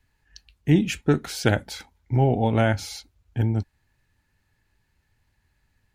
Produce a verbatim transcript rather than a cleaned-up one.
Each book set more or less in the